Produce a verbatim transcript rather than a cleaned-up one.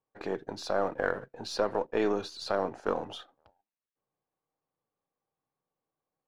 decade in silent era in several A-list silent films.